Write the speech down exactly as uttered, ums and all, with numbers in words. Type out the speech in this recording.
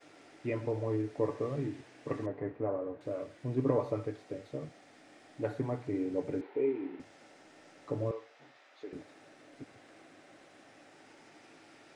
tiempo muy corto y porque me quedé clavado. O sea, un libro bastante extenso. Lástima que lo presté y como... Sí,